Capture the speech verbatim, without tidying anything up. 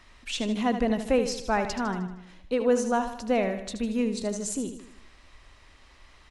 had been effaced by time. It was left there to be used as a seat.